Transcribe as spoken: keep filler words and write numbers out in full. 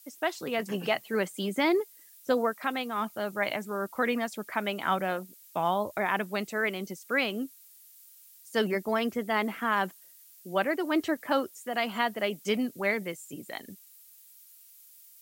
especially as we get through a season. So we're coming off of, right, as we're recording this, we're coming out of fall or out of winter and into spring. So you're going to then have, what are the winter coats that I had that I didn't wear this season?